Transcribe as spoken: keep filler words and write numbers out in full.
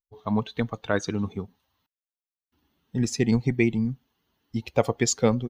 há muito tempo atrás ali no rio. Ele seria um ribeirinho e que estava pescando